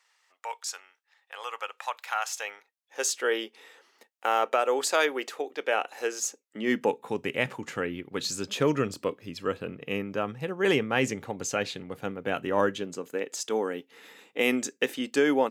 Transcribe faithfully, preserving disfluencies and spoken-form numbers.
books and, and a little bit of podcasting history. Uh, but also we talked about his new book called The Apple Tree, which is a children's book he's written, and um, had a really amazing conversation with him about the origins of that story. And if you do want